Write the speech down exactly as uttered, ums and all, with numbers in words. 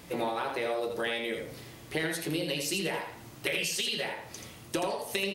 them all out, they all look brand new. Parents come in, they see that. They see that. Don't think